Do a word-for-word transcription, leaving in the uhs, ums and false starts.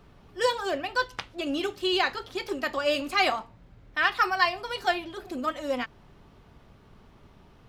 เรื่องอื่นแม่งก็อย่างนี้ทุกทีอ่ะก็คิดถึงแต่ตัวเองไม่ใช่เหรอฮะทำอะไรมันก็ไม่เคยนึกถึงคนอื่นอ่ะ